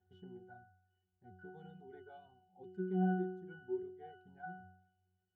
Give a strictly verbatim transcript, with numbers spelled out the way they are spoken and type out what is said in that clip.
주십니다. 그분은 우리가 어떻게 해야 될지를 모르게 그냥